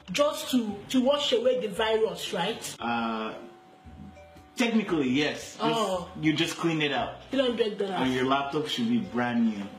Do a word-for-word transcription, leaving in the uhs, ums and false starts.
just to to wash away the virus, right? Uh, technically, yes. Oh. Just, you just clean it out. three hundred dollars. And your laptop should be brand new.